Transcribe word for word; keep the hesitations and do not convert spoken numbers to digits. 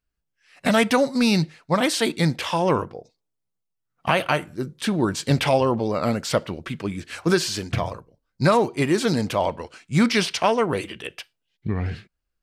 And I don't mean, when I say intolerable, I, I two words, intolerable and unacceptable, people use, well, this is intolerable. No, it isn't intolerable. You just tolerated it. Right.